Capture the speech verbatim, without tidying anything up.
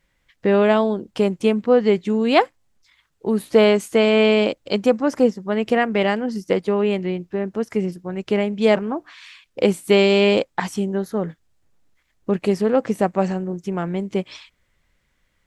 Peor aún, que en tiempos de lluvia, usted esté, en tiempos que se supone que eran veranos, esté lloviendo, y en tiempos que se supone que era invierno, esté haciendo sol, porque eso es lo que está pasando últimamente.